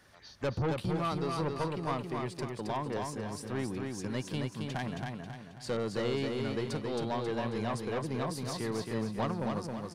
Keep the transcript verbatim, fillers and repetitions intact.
The Pokemon, those little Pokemon figures took the longest, and it's three weeks, and they came from China. So they, you know, they took a little longer than everything else, but everything else was here within, one of them was